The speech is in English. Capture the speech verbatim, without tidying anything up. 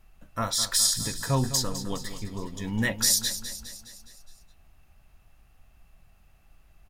asks Dakota what he will do next.